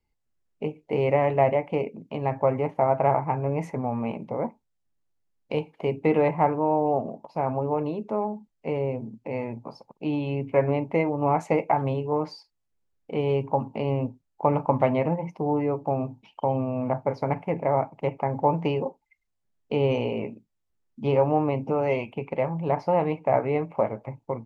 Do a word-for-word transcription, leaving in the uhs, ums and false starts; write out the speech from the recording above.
Este era el área que, en la cual yo estaba trabajando en ese momento, ¿ves? Este, pero es algo, o sea, muy bonito, eh, eh, o sea, y realmente uno hace amigos eh, con, eh, con los compañeros de estudio, con, con las personas que, traba- que están contigo. eh, Llega un momento de que creas un lazo de amistad bien fuerte,